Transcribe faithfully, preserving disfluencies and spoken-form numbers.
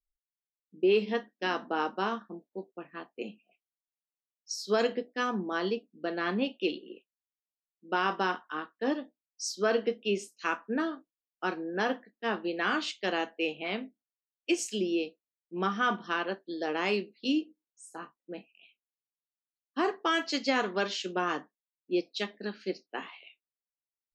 बेहद का बाबा हमको पढ़ाते हैं। स्वर्ग का मालिक बनाने के लिए बाबा आकर स्वर्ग की स्थापना और नरक का विनाश कराते हैं, इसलिए महाभारत लड़ाई भी साथ में है। हर पांच हजार वर्ष बाद ये चक्र फिरता है।